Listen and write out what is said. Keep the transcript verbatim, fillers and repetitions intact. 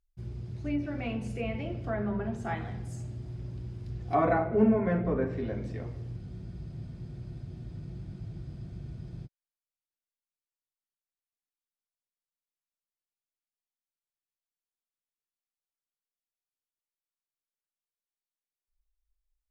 Please remain standing for a moment of silence. Ahora un momento de silencio.